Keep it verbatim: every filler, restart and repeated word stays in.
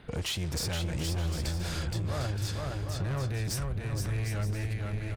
achieve the sound that you want. But nowadays, nowadays they are making